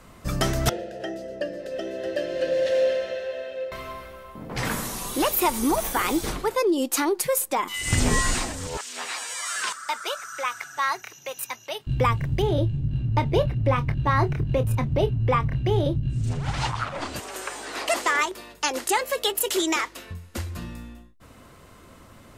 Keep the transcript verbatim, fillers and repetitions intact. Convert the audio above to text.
Let's have more fun with a new tongue twister. A big black bug bit a big black bear. A big black bug bit a big black bear. Goodbye, and don't forget to clean up.